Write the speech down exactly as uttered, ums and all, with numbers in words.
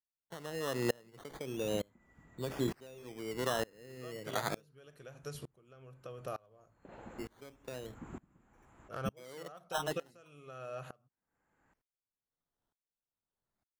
هو المسلسل ماشي ازاي وبيدور على ايه بالظبط يعني حاجة. الاحداث بيقول لك الاحداث كلها مرتبطه على بعض. بالظبط ايوه. انا بص هو انا اكتر حاجة مسلسل آه،